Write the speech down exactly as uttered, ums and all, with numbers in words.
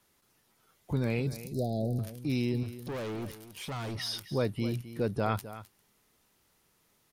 Gwneud iawn un blwydd llais wedi gyda.